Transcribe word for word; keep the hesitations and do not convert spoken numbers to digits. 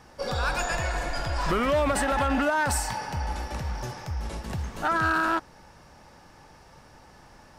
Belum, masih delapan belas. Ah.